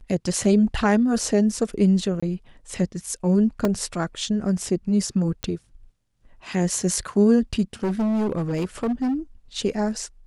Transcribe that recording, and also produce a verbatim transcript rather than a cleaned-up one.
at the same time her sense of injury set its own construction on Sydney's motive. "Has his cruelty driven you away from him?" she asked.